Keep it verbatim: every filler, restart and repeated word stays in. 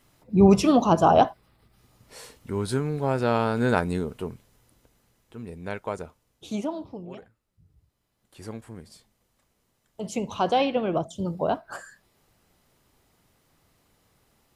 요즘 과자야? 요즘 과자는 아니고 좀, 좀 옛날 과자. 기성품이야? 오래. 기성품이지. 지금 과자 이름을 맞추는 거야?